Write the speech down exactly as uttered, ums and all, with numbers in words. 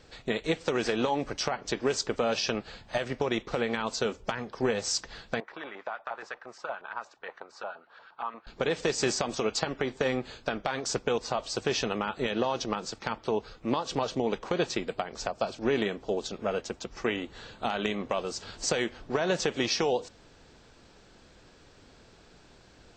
You know, if there is a long, protracted risk aversion, everybody pulling out of bank risk, then clearly that, that is a concern. It has to be a concern. Um, but if this is some sort of temporary thing, then banks have built up sufficient amount, you know, large amounts of capital, much, much more liquidity the banks have. That's really important relative to pre-Lehman uh, Brothers. So relatively short.